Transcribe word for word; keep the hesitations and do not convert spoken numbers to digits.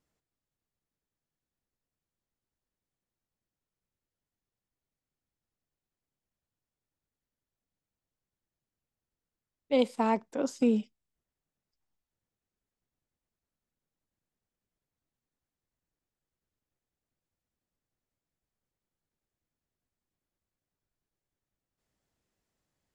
Exacto, sí.